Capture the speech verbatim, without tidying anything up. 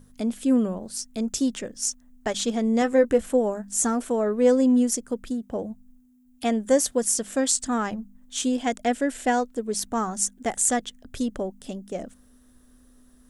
and funerals and teachers, but she had never before sung for a really musical people. And this was the first time she had ever felt the response that such people can give.